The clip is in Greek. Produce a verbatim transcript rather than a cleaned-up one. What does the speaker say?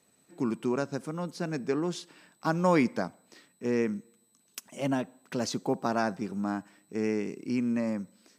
κουλτούρα θα φαινόντουσαν εντελώς ανόητα. Ε, ένα κλασικό παράδειγμα ε, είναι